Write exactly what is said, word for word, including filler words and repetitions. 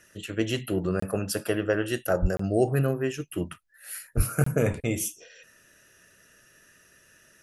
A gente vê de tudo, né? Como diz aquele velho ditado, né? Morro e não vejo tudo. É isso.